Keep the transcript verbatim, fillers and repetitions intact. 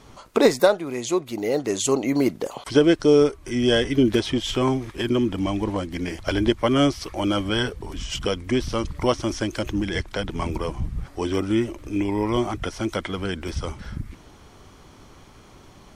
président du réseau guinéen des zones humides. Vous savez qu'il y a une destruction énorme de mangroves en Guinée. À l'indépendance, on avait jusqu'à deux cents, trois cent cinquante mille hectares de mangroves. Aujourd'hui, nous roulons entre cent quatre-vingts et deux cents.